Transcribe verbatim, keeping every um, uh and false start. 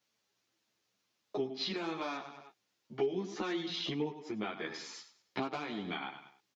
こちらは防災下妻です。ただいま